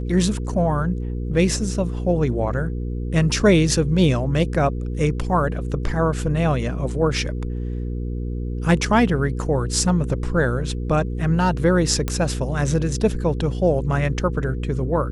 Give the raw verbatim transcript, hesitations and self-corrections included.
ears of corn, vases of holy water, and trays of meal make up a part of the paraphernalia of worship. I try to record some of the prayers, but am not very successful as it is difficult to hold my interpreter to the work.